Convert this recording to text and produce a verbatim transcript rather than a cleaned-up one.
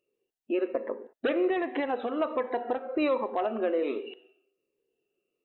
இருக்கட்டும். பெண்களுக்கு என சொல்லப்பட்ட பிரத்யோக பலன்களில்